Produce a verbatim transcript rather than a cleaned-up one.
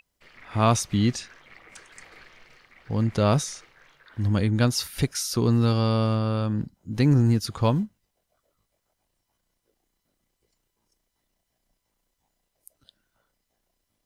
H-Speed. Und das. Nochmal eben ganz fix zu unserem Dingen hier zu kommen.